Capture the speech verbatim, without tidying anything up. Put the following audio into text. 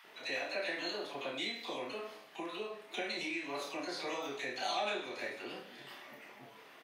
ಮತ್ತೆ ಅಂತ ಟೈಮಲ್ಲಿ ಒಂದು ಸ್ವಲ್ಪ ನೀರು ತಗೊಂಡು ಕುಡಿದು ಕಣ್ಣಿಗೆ ಹೀಗೆ ಒರೆಸ್ಕೊಂಡ್ರೆ ಸರೋಗುತ್ತೆ ಅಂತ ಆಮೇಲೆ ಗೊತ್ತಾಯ್ತು.